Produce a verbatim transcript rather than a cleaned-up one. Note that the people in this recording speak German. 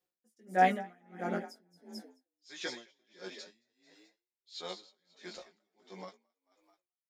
Was ist denn deine Meinung da dazu? Sicher möchten die I T-Service gezielte Angebote machen,